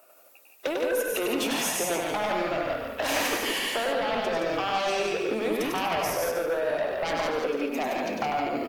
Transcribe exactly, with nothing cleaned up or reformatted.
It was interesting. Um, very random. I moved house over the bank holiday weekend. Um,